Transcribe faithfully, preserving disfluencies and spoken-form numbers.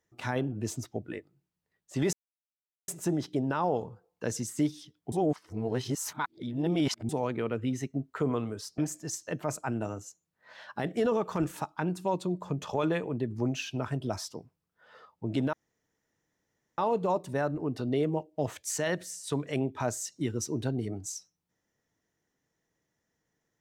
kein Wissensproblem. Sie wissen ziemlich genau, dass sie sich um Sorge oder Risiken kümmern müssten. Es ist etwas anderes. Ein innerer Kon- Verantwortung, Kontrolle und dem Wunsch nach Entlastung. Und genau Genau dort werden Unternehmer oft selbst zum Engpass ihres Unternehmens.